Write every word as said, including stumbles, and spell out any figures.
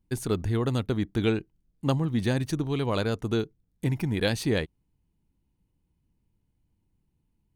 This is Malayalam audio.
ശ്രദ്ധയോടെ നട്ട വിത്തുകൾ നമ്മൾ വിചാരിച്ചതുപോലെ വളരാത്തത് എനിക്ക് നിരാശയായി.